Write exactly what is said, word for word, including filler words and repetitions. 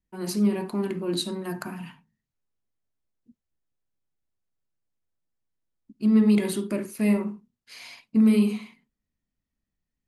Una señora con el bolso en la cara. Y me miró súper feo. Y me,